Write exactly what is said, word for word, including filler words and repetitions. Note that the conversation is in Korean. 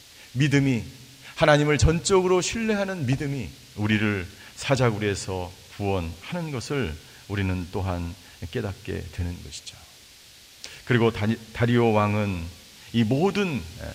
믿음이, 하나님을 전적으로 신뢰하는 믿음이 우리를 사자굴에서 구원하는 것을 우리는 또한 깨닫게 되는 것이죠. 그리고 다리오 왕은 이 모든